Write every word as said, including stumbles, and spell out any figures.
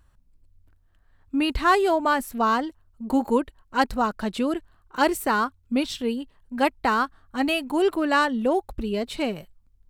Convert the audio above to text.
મીઠાઈઓમાં સ્વાલ, ઘુઘુટ અથવા ખજૂર, અરસા, મિશ્રી, ગટ્ટા અને ગુલગુલા લોકપ્રિય છે.